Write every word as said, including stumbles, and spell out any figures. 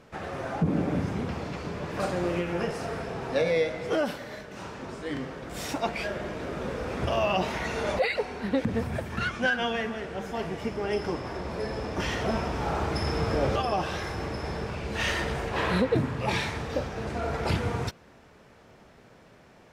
Fucking we're getting this. Yeah, yeah, yeah. Fuck. Oh. No, no, wait, wait. I fucking kicked my ankle. Oh.